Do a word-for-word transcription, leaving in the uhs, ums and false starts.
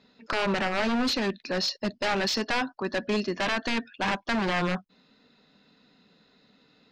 Kaamera valmis ja ütles, et peale seda, kui ta pildid ära teeb, läheb ta minema.